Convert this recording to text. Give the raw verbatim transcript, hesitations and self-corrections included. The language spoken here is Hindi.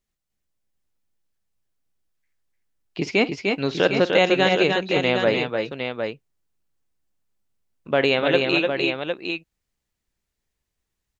किसके किसके नुसरत फतेह अली खान के सुने हैं भाई, भाई सुने हैं भाई। बढ़िया मतलब एक बढ़िया मतलब एक